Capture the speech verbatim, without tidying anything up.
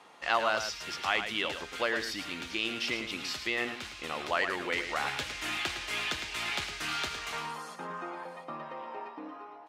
L S is ideal for players seeking game-changing spin in a lighter weight racket.